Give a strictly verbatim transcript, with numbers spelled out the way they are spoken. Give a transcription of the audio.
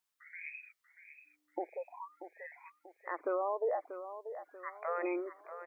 After all the, after all the, after all the earnings.